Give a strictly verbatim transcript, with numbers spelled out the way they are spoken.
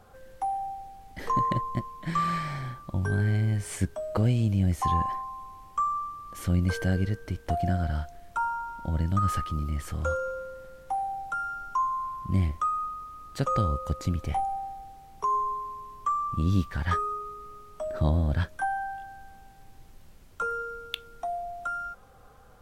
お前すっごいいい匂いする。添い寝してあげるって言っときながら俺のが先に寝そう。ねえ、ちょっとこっち見て。いいから、ほーら。